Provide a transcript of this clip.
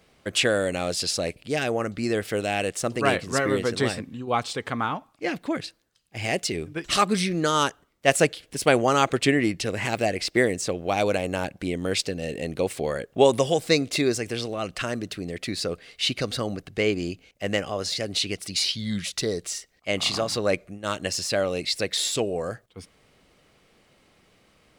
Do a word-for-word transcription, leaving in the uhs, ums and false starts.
mature, and I was just like, yeah, I want to be there for that. It's something right, you can experience right, right. But in Jason, life. You watched it come out? Yeah, of course. I had to. But, how could you not? That's like, that's my one opportunity to have that experience. So why would I not be immersed in it and go for it? Well, the whole thing too is like, there's a lot of time between there too. So she comes home with the baby, and then all of a sudden she gets these huge tits, and she's also like, not necessarily, she's like sore. Just